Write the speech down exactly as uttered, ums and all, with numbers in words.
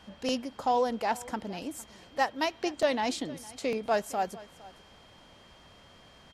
big coal and gas companies that make big donations to both sides of